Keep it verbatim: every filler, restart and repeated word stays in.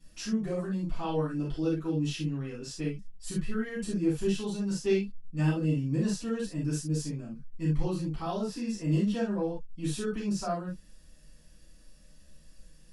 true governing power in the political machinery of the state, superior to the officials in the state, nominating ministers and dismissing them, imposing policies and in general usurping sovereign